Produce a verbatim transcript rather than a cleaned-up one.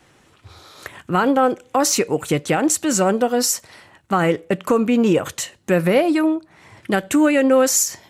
Wandern ist ja auch jetzt ganz Besonderes, weil es kombiniert Bewegung, Naturgenuss